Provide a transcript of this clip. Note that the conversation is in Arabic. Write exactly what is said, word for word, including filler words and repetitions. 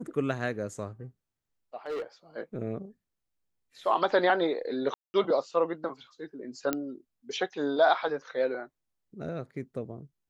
كل حاجة يا صاحبي. صحيح صحيح. آه. بس هو عامة يعني الاخوات دول بيأثروا جدا في شخصية الإنسان بشكل لا أحد يتخيله يعني. لا أكيد طبعا.